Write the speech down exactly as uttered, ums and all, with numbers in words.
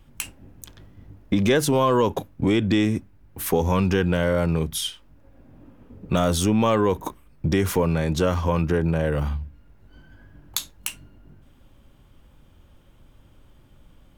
E get one rock wey dey for hundred naira note. Na Zuma rock dey for Naija hundred naira.